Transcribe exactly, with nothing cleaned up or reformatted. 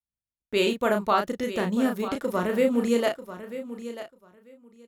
பேய் படம் பாத்துட்டு தனியா வீட்டுக்கு வரவே முடியல வரவே முடியல வரவே முடியல